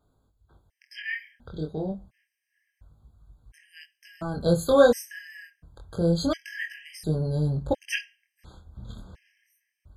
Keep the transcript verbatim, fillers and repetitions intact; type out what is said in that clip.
그리고 에스오에스 그 신호 수 있는 포